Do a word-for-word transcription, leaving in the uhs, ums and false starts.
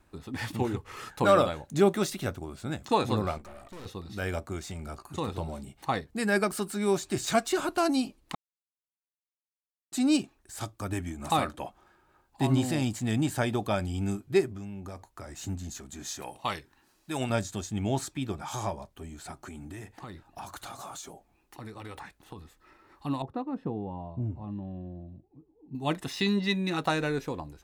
ですね、東洋東洋大も上京してきたってことですよね。そうです、室蘭からそうです大学進学とともに、はい、で大学卒業してシャチハタにに作家デビューなさると、はい、でにせんいちねんにサイドカーに犬で文学界新人賞受賞、はい、で同じ年に猛スピードで母はという作品で、はい、芥川賞 あ, りありがたい。そうです。あの芥川賞は、うん、あの割と新人に与えられる賞なんです。